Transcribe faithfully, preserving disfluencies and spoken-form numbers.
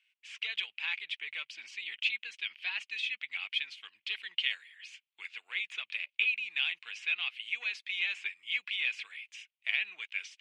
Schedule package pickups and see your cheapest and fastest shipping options from different carriers, with rates up to eighty-nine percent off U S P S and U P S rates. And with the